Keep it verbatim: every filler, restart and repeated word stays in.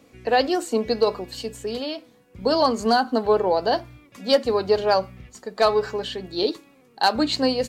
Родился Эмпидокл в Сицилии, был он знатного рода, дед его держал скаковых лошадей. Обычно, если